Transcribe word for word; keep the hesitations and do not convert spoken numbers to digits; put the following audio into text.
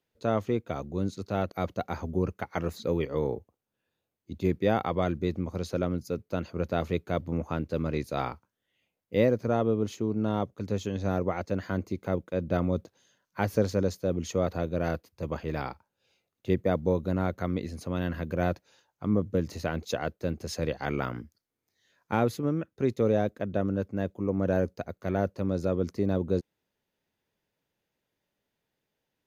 እታ ኣፍሪካ ጎንፅታት ኣብታ ኣህጉር ክዓርፍ ፀዊዑ ኢትዮጵያ ኣባል ቤት ምክሪ ሰላምን ፀጥታን ሕብረት ኣፍሪካ ብምዃን ተመሪፃ ኤርትራ ብብልሽውና ኣብ ክልተ ሽሕን ዒስራን ኣርባዕተን ሓንቲ ካብ ቀዳሞት ዓሰርተ ሰለስተ ብልሽዋት ሃገራት ተባሂላ ኢትዮጵያ ብወገና ካብ መቶ ሰማንያ ሃገራት ኣብ መበል ትስዓን ትሽዓተን ተሰሪዓ ኣላ ኣብ ስምምዕ ፕሪቶሪያ ቀዳምነት ናይ ኩሎም መዳርክቲ ኣካላት ተመዛበልቲ ናብ ገዛ